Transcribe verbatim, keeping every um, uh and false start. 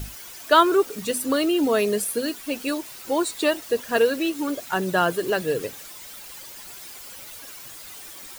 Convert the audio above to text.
कमरुक जिस्मानी मुआयनस सۭتۍ हेٚکِو پوسچر تہٕ خرٲبی ہُنٛد اندازٕ لگٲوِتھ۔